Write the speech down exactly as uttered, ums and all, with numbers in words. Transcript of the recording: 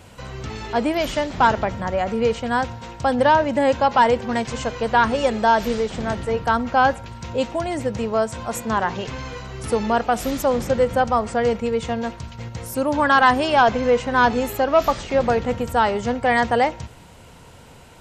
अधिवेशन पार पडणार आहे। अधिवेशनात पंधरा विधेयकं पारित होण्याची शक्यता आहे। यंदा अधिवेशनाचे कामकाज एकोणीस दिवस असणार आहे। सोमवारपासून संसदेचं पावसाळी अधिवेशन सुरू होणार आहे। या अधिवेशनाआधी सर्वपक्षीय बैठकीचं आयोजन करण्यात आलंय।